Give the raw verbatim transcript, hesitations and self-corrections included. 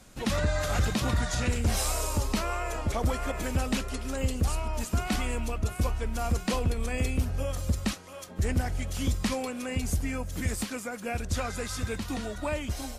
I can book a James. I wake up and I look at lanes, but this the pen, motherfucker, not a bowling lane. And I can keep going, lane still pissed, cause I got a charge they should've threw away.